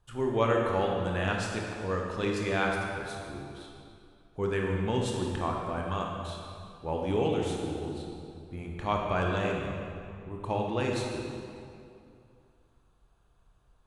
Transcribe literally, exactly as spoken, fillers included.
were what are called monastic or ecclesiastical schools, for they were mostly taught by monks, while the older schools, being taught by laymen, were called lay schools.